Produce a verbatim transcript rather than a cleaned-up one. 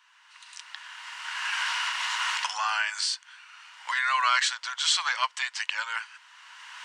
The lines. Well, you know what I actually do? Just so they update together,